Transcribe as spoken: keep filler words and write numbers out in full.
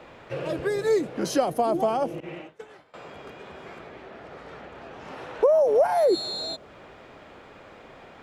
Hey, B D. Good shot, five five. Woo, wait!